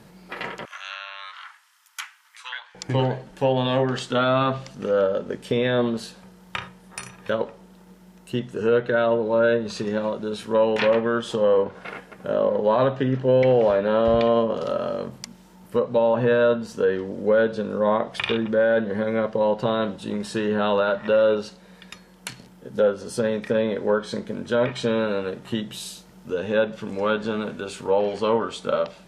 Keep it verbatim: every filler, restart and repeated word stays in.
Pull, pulling over stuff, the the cams help keep the hook out of the way. You see how it just rolled over. So uh, a lot of people I know, uh, football heads, they wedge in rocks pretty bad and you're hung up all the time. But you can see how that does. It does the same thing. It works in conjunction and it keeps the head from wedging. It just rolls over stuff.